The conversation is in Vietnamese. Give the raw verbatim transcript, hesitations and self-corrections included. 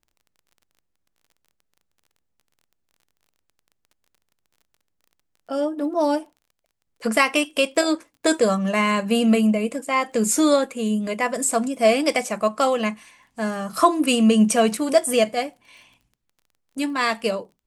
Ừ, đúng rồi. Thực ra cái cái tư tư tưởng là vì mình đấy, thực ra từ xưa thì người ta vẫn sống như thế, người ta chả có câu là ờ, không vì mình trời chu đất diệt đấy. Nhưng mà kiểu